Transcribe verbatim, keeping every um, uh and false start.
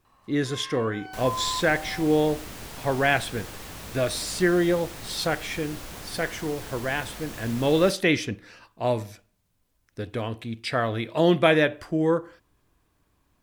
is a story of sexual harassment. The serial section, sexual harassment and molestation of the donkey Charlie, owned by that poor